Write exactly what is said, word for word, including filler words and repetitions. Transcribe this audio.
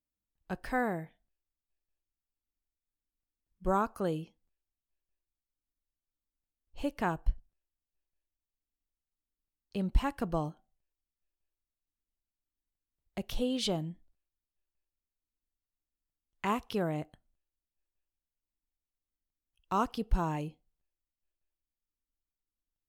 occur, broccoli, hiccup, impeccable, occasion, accurate, occupy,